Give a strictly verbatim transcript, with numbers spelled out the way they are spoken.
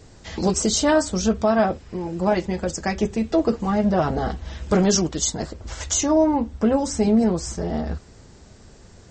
Вот сейчас уже пора говорить, мне кажется, о каких-то итогах Майдана промежуточных. В чем плюсы и минусы